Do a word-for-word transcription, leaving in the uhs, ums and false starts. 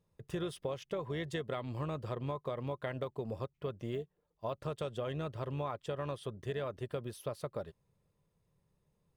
ଏଥିରୁ ସ୍ପଷ୍ଟ ହୁଏ ଯେ ବ୍ରାହ୍ମଣ ଧର୍ମ କର୍ମକାଣ୍ଡକୁ ମହତ୍ତ୍ୱ ଦିଏ ଅଥଚ ଜୈନ ଧର୍ମ ଆଚରଣ ଶୁଦ୍ଧିରେ ଅଧିକ ବିଶ୍ୱାସ କରେ।